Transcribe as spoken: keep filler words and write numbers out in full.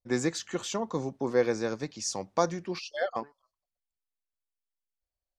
Des excursions que vous pouvez réserver qui sont pas du tout chères.